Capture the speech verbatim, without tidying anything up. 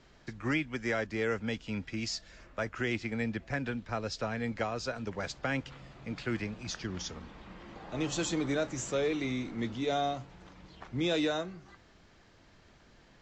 agreed with the idea of making peace by creating an independent Palestine in Gaza and the West Bank, including East Jerusalem. אני חושב שמדינת ישראל היא מגיעה מהים